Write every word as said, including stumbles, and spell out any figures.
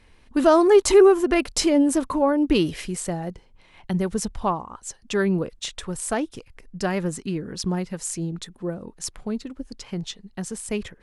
"We've only two of the big tins of corned beef," he said, and there was a pause, during which, to a psychic, Diva's ears might have seemed to grow as pointed with attention as a satyr's.